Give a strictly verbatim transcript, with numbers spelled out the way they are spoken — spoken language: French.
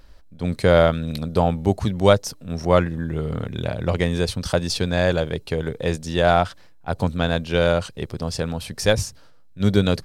Donc, euh, dans beaucoup de boîtes, on voit le, la, l'organisation traditionnelle avec le S D R, Account Manager et potentiellement Success. Nous, de notre